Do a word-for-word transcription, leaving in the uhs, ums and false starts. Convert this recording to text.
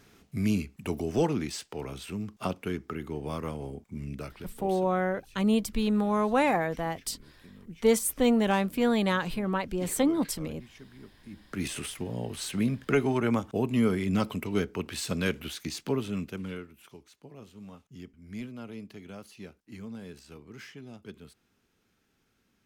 mi dogovorili sporazum, a to je pregovarao, dakle, for I need to be more aware that this thing that I'm feeling out here might be a signal to me. Prisustvovao svim pregovorima, odnio i nakon toga je potpisan Erdutski sporazum, temelj Erdutskog sporazuma je mirna reintegracija i ona je završila